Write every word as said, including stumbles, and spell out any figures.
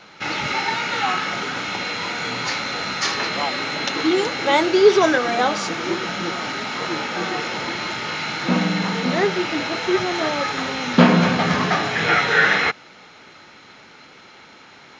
Can you bend these on the rails? I wonder if you can put these on the rails.